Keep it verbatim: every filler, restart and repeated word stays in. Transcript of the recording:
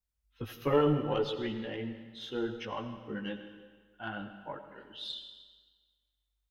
The firm was renamed Sir John Burnet and Partners.